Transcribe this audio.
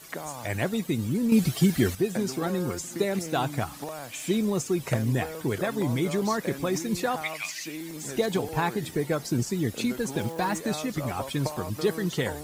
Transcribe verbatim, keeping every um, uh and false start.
God. And everything you need to keep your business running with Stamps dot com. Seamlessly connect with every major marketplace and shopping. Schedule package pickups and see your cheapest and fastest shipping options from different carriers.